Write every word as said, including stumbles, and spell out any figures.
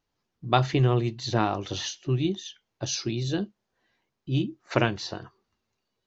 Va finalitzar els estudis a Suïssa i França.